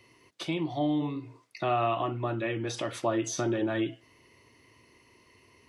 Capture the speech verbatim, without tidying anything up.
Came home uh, on Monday, missed our flight Sunday night.